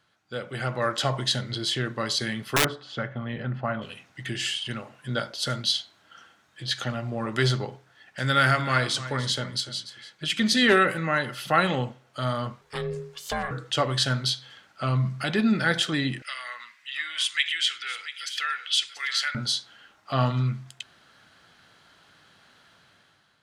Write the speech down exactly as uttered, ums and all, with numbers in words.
that we have our topic sentences here by saying first, secondly, and finally, because, you know, in that sense, it's kind of more visible. And then I have my supporting sentences. As you can see here in my final uh, third topic sentence, um, I didn't actually um, use make use of the, the third supporting sentence. Um,